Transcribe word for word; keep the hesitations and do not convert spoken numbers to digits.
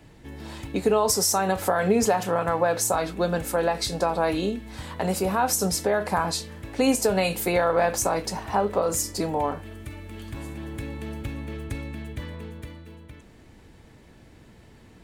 You can also sign up for our newsletter on our website women for election dot I E, and if you have some spare cash, please donate via our website to help us do more.